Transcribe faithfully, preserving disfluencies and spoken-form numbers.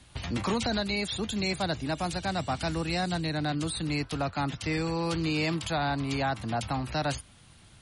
Nikorontana ny fisotro ny fanadinam-panjakana bakalorea nanerana nosy ny tolakandro teo ny emotra ny adina tantara